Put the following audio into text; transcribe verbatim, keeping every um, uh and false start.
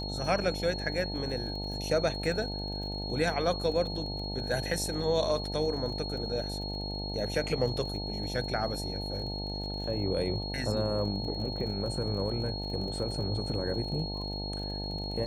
ظهر لك شويه حاجات من الشبه كده وليها علاقه برضو بت- هتحس ان هو اه تطور منطقي ان ده يحصل، يعني بشكل منطقي مش بشكل عبثي، يعني فاهم. ايوه ايوه، لازم. انا ممكن مثلا اقول لك مسلسل من المسلسلات اللي عجبتني